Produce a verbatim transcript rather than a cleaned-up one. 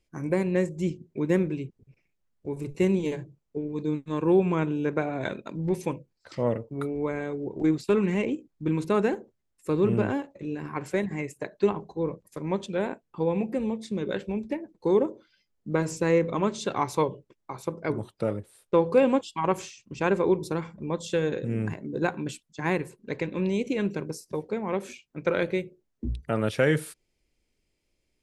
عندها الناس دي وديمبلي وفيتينيا ودوناروما اللي بقى بوفون خارق. و- و- ويوصلوا نهائي بالمستوى ده، فدول امم بقى اللي عارفين هيستقتلوا على الكورة. فالماتش ده هو ممكن ماتش ما يبقاش ممتع كورة، بس هيبقى ماتش أعصاب أعصاب قوي. مختلف. توقع الماتش معرفش، مش عارف أقول بصراحة الماتش. امم لا مش مش عارف، لكن أمنيتي إنتر، بس توقع معرفش. أنت رأيك إيه؟ انا شايف